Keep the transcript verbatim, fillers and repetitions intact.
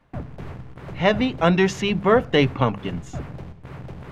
Heavy undersea birthday pumpkins.